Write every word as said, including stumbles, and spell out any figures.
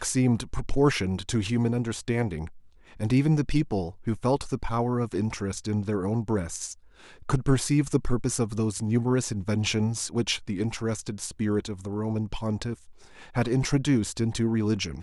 seemed proportioned to human understanding, and even the people who felt the power of interest in their own breasts could perceive the purpose of those numerous inventions which the interested spirit of the Roman pontiff had introduced into religion.